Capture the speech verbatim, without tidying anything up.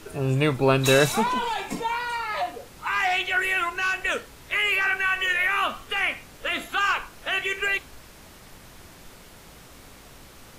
And his new blender. Oh my god! I hate your real Mountain Dew! Any kind of Mountain Dew, they all stink! They suck! And if you drink